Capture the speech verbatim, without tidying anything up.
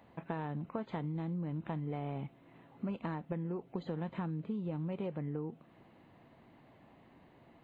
อาการก็ฉันนั้นเหมือนกันแลไม่อาจบรรลุกุศลธรรมที่ยังไม่ได้บรรลุ